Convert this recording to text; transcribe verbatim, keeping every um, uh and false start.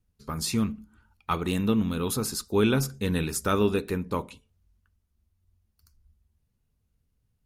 expansión, abriendo numerosas escuelas en el estado de Kentucky.